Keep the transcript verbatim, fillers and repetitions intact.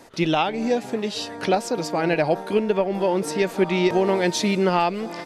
Die Lage hier finde ich klasse. Das war einer der Hauptgründe, warum wir uns hier für die Wohnung entschieden haben.